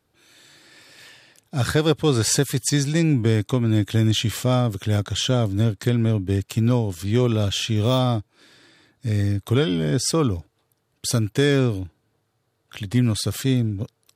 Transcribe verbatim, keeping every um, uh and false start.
החבר'ה פה זה ספי ציזלינג בכל מיני כלי נשיפה וכלי הקשה, אבנר קלמר בכינור, ויולה, שירה, כולל סולו, פסנתר, קלידים נוספים,